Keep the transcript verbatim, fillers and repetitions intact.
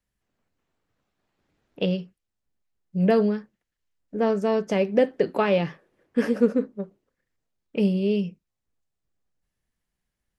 Ê, hướng đông á, do do trái đất tự quay à? Ê,